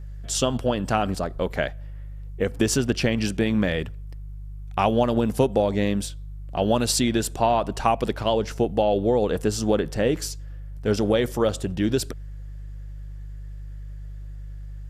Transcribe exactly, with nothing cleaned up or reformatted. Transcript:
At some point in time, he's like, okay, if this is the changes being made, I want to win football games. I want to see this paw at the top of the college football world. If this is what it takes, there's a way for us to do this.